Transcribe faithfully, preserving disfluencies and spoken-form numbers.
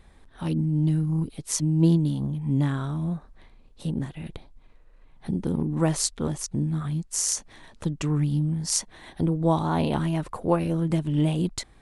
I knew its meaning now, he muttered, and the restless nights, the dreams, and why I have quailed of late.